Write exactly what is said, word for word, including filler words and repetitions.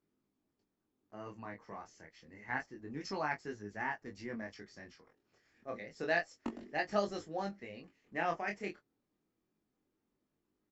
of my cross section. It has to, the neutral axis is at the geometric centroid. Okay, so that's that tells us one thing. Now if I take